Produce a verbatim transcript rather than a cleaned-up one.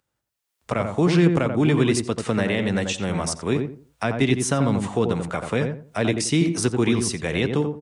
Прохожие прогуливались под фонарями ночной Москвы, а перед самым входом в кафе Алексей закурил сигарету